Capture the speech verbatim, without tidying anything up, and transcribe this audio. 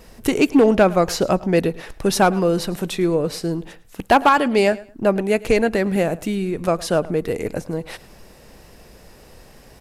Det er ikke nogen, der er vokset op med det på samme måde som for tyve år siden. For der var det mere, når man, jeg kender dem her, de voksede op med det eller sådan noget.